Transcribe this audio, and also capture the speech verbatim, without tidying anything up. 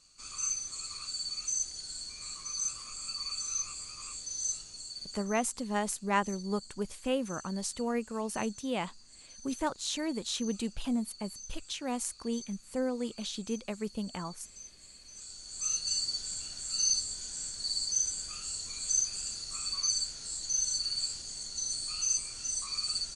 But the rest of us rather looked with favor on the Story Girl's idea. We felt sure that she would do penance as picturesquely and thoroughly as she did everything else.